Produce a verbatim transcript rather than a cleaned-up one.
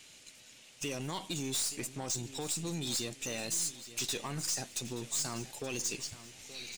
They are not used with modern portable media players due to unacceptable sound quality.